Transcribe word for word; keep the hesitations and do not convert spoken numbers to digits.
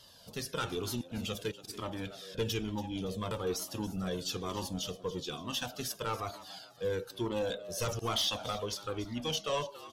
W tej sprawie rozumiem, że w tej sprawie będziemy mogli rozmawiać, jest trudna i trzeba rozmyć odpowiedzialność, a w tych sprawach, które zawłaszcza Prawo i Sprawiedliwość, to